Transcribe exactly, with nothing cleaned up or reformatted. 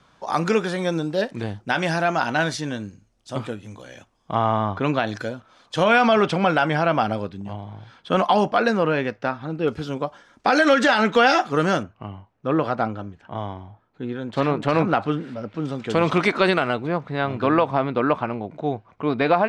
안 그렇게 생겼는데 네. 남이 하라면 안 하시는 성격인 거예요. 아. 그런 거 아닐까요? 저야말로 정말 남이 하라면 안 하거든요. 아. 저는 아우 빨래 널어야겠다 하는데 옆에서 누가 빨래 널지 않을 거야? 그러면 아. 널러 가다 안 갑니다. 아. 이런 저는 참, 저는 참 나쁜 나쁜 성격. 저는 그렇게까지는 안 하고요. 그냥 음. 널러 가면 널러 가는 거고 그리고 내가 할